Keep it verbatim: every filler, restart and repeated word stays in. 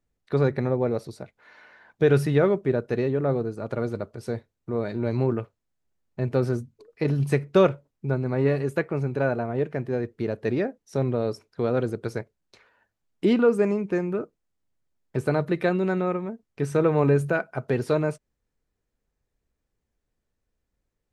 cosa de que no lo vuelvas a usar. Pero si yo hago piratería, yo lo hago desde, a través de la P C, lo, lo emulo. Entonces, el sector donde maya- está concentrada la mayor cantidad de piratería son los jugadores de P C. Y los de Nintendo están aplicando una norma que solo molesta a personas